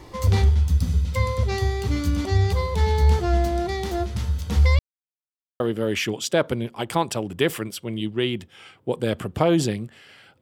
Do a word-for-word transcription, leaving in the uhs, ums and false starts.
Very, very short step. And I can't tell the difference when you read what they're proposing.